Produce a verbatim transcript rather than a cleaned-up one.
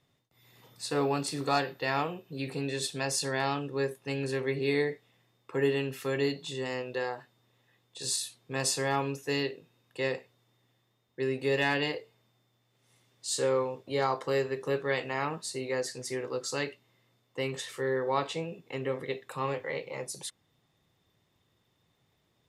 So once you've got it down, you can just mess around with things over here, put it in footage, and uh, just mess around with it, get really good at it. So yeah, I'll play the clip right now so you guys can see what it looks like. Thanks for watching, and don't forget to comment, rate, and subscribe.